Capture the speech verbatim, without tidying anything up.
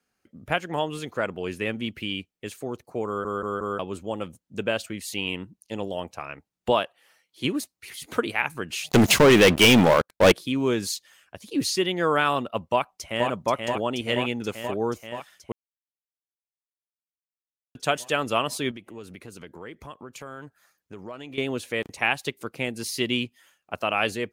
Patrick Mahomes is incredible. He's the M V P. His fourth quarter was one of the best we've seen in a long time. But he was, he was pretty average the majority of that game, Mark. Like he was, I think he was sitting around a buck ten, buck a buck ten, twenty, heading into the ten, fourth. ten, the touchdowns, honestly, was because of a great punt return. The running game was fantastic for Kansas City. I thought Isaiah